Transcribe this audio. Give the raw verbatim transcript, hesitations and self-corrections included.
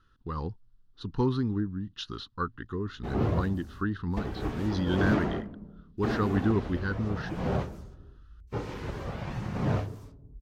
Well, supposing we reach this Arctic Ocean and find it free from ice and easy to navigate, what shall we do if we had no ship?